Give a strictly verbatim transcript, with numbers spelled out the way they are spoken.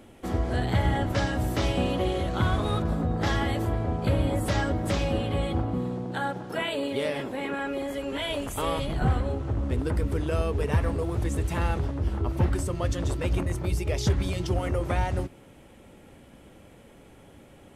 For love, but I don't know if it's the time. I'm focused so much on just making this music, I should be enjoying the ride. No